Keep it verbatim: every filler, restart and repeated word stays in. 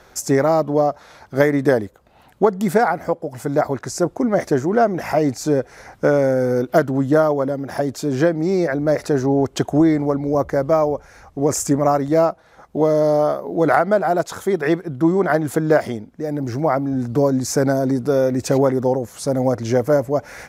استيراد وغير ذلك، والدفاع عن حقوق الفلاح والكساب كل ما يحتاجه، لا من حيث الأدوية ولا من حيث جميع ما يحتاجه التكوين والمواكبة والاستمرارية، والعمل على تخفيض عبء الديون عن الفلاحين، لأن مجموعة من السنة لتوالي ظروف سنوات الجفاف